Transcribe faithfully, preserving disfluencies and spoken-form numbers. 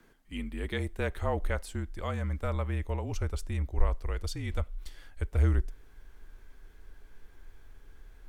Indie-kehittäjä Cowcat syytti aiemmin tällä viikolla useita Steam-kuraattoreita siitä, että he yrittävät